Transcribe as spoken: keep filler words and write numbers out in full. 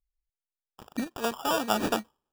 Ну, плохая ладно.